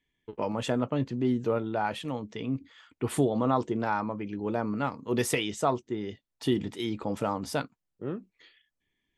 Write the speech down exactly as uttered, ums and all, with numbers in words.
Om man känner att man inte bidrar eller lär sig någonting, då får man alltid när man vill gå och lämna. Och det sägs alltid tydligt i konferensen. Mm.